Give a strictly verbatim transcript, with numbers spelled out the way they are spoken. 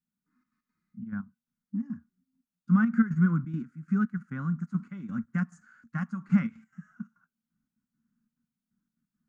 Yeah. Yeah. So my encouragement would be, if you feel like you're failing, that's okay. Like that's that's okay.